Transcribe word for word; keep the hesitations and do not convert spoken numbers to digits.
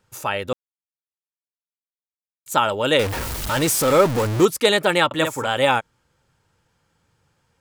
फायदो चाळवले आनी सरळ बंडूच केलें तांणी आपल्या फुडाऱ्याक.